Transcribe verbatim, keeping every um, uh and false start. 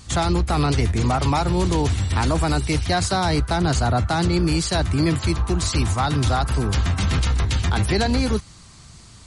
Trano tanan-dehibe maromaro moa no anaovana tetikasa ahitana zaratany miisa dimy amby fitopolo sy valonjato. Any velany